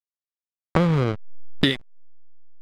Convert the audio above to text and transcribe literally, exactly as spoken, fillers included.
เออจริง